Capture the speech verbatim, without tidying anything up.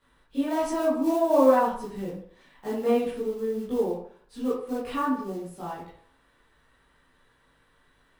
He let her roar out of him, and made for the room door to look for a candle inside.